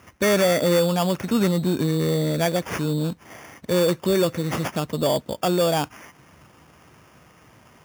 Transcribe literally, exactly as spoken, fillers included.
per eh, una moltitudine di eh, ragazzini, e eh, quello che c'è stato dopo. Allora,